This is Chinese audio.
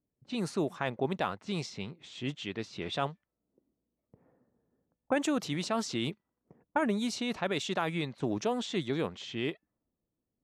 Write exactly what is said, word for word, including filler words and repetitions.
尽速和国民党进行实质的协商。关注体育消息，二零一七台北市大运组装式游泳池